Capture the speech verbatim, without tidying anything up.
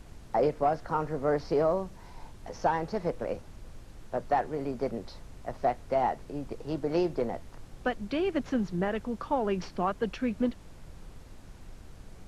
It was controversial uh, scientifically, but that really didn't affect Dad. He, he believed in it. But Davidson's medical colleagues thought the treatment